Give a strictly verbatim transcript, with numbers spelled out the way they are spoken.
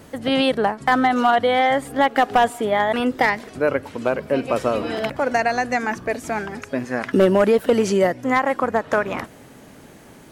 Es vivirla. La memoria es la capacidad mental de recordar el pasado. Recordar a las demás personas. Pensar. Memoria y felicidad. Una recordatoria.